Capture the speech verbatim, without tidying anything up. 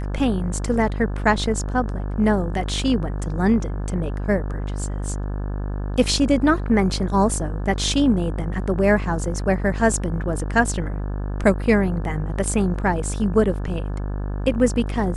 pains to let her precious public know that she went to London to make her purchases. If she did not mention also that she made them at the warehouses where her husband was a customer, procuring them at the same price he would have paid, it was because